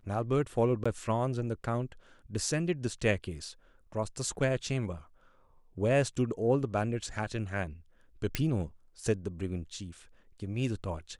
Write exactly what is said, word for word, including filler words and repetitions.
and Albert, followed by Franz and the Count, descended the staircase, crossed the square chamber, where stood all the bandits hat in hand. "Peppino," said the brigand chief, "give me the torch.